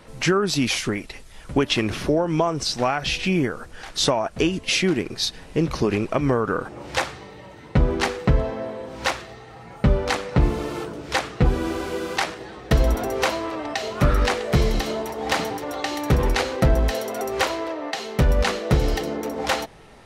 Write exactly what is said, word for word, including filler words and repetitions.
Jersey Street, which in four months last year saw eight shootings, including a murder.